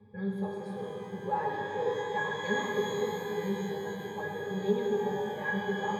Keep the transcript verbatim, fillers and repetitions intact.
non so se sono tutti uguali o cambiano, perché questi disegni sono fatti poi in legno, che può essere anche già